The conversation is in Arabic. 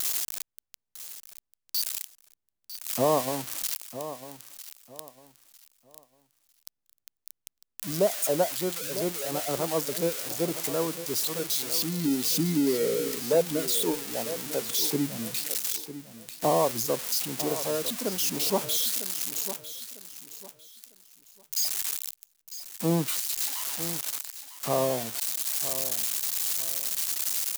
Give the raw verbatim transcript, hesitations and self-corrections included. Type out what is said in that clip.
اه اه اه اه اه اه اه اه لا لا، غير غير انا انا فاهم قصدك، غير غير الكلاود ستورج، في في لاب نفسه، يعني انت بتشتري بيه. اه بالظبط، سكرين كبيره، فعشان كده مش مش وحش. امم اه اه